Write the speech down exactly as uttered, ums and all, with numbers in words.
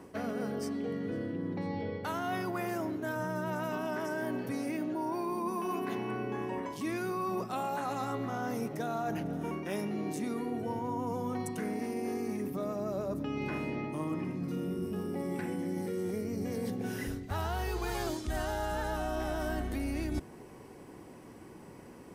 I will not be moved. You are my God, and you won't give up on me. I will not be